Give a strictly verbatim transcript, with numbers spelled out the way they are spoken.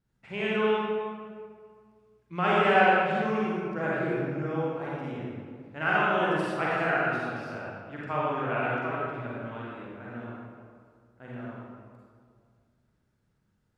handled my dad, you Brad, you have no idea. And I don't want to just, I cannot dismiss that. You're probably right. I probably have no idea. I know. I know.